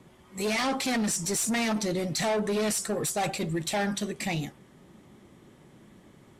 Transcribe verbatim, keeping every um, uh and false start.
The alchemists dismounted and told the escorts they could return to the camp.